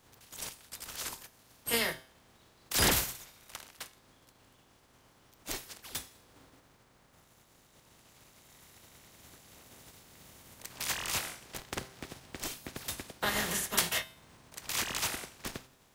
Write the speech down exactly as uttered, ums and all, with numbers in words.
Here. I have the spike.